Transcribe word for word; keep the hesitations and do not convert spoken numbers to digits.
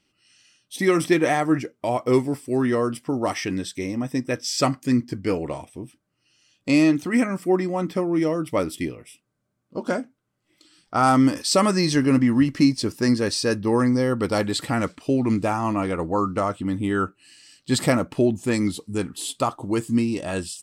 Steelers did average over four yards per rush in this game. I think that's something to build off of. And three hundred forty-one total yards by the Steelers. Okay. Um, some of these are going to be repeats of things I said during there, but I just kind of pulled them down. I got a Word document here. Just kind of pulled things that stuck with me as